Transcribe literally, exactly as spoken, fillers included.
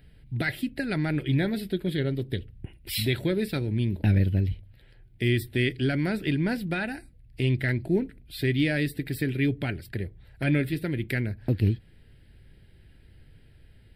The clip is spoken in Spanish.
bajita la mano, y nada más estoy considerando hotel, de jueves a domingo. A ver, dale. Este, la más, el más vara en Cancún sería este que es el Río Palace, creo. Ah, no, el Fiesta Americana. Ok.